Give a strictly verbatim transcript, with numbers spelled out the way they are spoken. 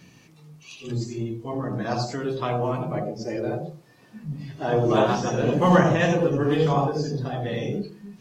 who's the former ambassador to Taiwan, if I can say that. I was uh, the former head of the British office in Taipei.